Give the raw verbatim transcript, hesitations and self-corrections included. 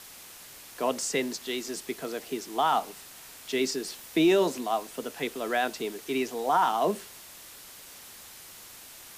God sends Jesus because of his love. Jesus feels love for the people around him. It is love